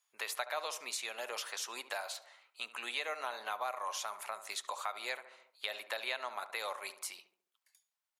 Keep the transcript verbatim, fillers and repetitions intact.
Destacados misioneros jesuitas incluyeron al navarro San Francisco Javier y al italiano Matteo Ricci.